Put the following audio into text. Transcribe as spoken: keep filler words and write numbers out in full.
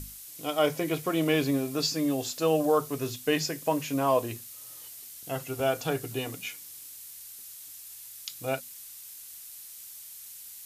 I think it's pretty amazing that this thing will still work with its basic functionality after that type of damage. That